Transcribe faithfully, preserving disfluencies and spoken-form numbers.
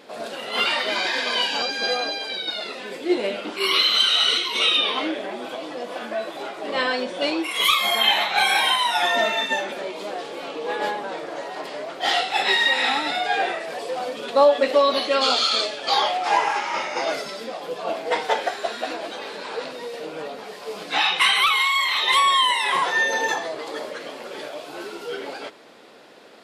Now you see. Vote before the door.